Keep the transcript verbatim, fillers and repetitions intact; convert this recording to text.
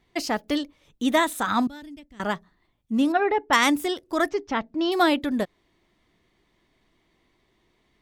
ഷർട്ടിൽ ഇതാ സാമ്പാറിന്റെ കറ. നിങ്ങളുടെ പാൻസിൽ കുറച്ച് ചട്നിയുമായിട്ടുണ്ട്.